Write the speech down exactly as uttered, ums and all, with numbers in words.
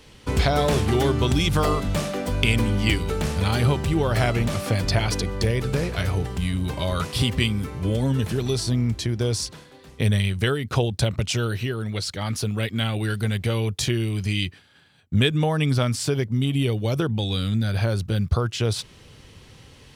Pal, your believer in you. And I hope you are having a fantastic day today. I hope you are keeping warm if you're listening to this in a very cold temperature here in Wisconsin. Right now, we are going to go to the Mid-Mornings on Civic Media weather balloon that has been purchased